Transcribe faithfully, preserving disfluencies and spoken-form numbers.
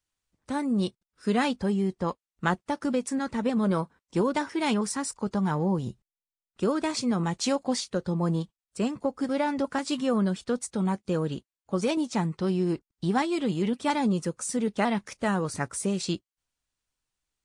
単にフライというと全く別の食べ物、行田フライを指すことが多い。行田市の町おこしとともに全国ブランド化事業の一つとなっており、小銭ちゃんといういわゆるゆるキャラに属するキャラクターを作成し、